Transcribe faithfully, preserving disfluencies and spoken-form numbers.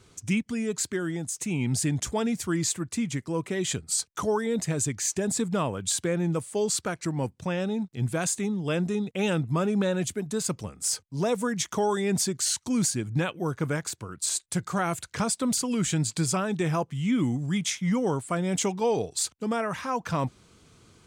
Deeply experienced teams in twenty-three strategic locations. Corient has extensive knowledge spanning the full spectrum of planning, investing, lending, and money management disciplines. Leverage Corient's exclusive network of experts to craft custom solutions designed to help you reach your financial goals, no matter how complex.